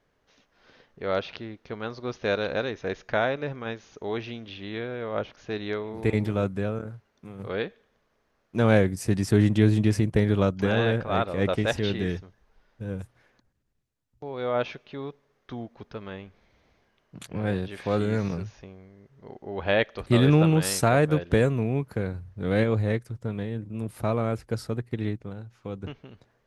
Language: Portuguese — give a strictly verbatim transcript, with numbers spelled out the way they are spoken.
Eu acho que que eu menos gostei era, era isso, a Skyler, mas hoje em dia eu acho que seria Entende o o. lado dela. Hum. Oi? Não, é, você disse hoje em dia, hoje em dia você entende o lado É, dela, claro, ela é, é tá quem se odeia. certíssima. É, Pô, eu acho que o Tuco também. É é, é foda, né, difícil, mano? assim. O, o Hector Ele talvez não, não também, que é o sai do pé velhinho. nunca. É, o Hector também, ele não fala nada, fica só daquele jeito lá, foda.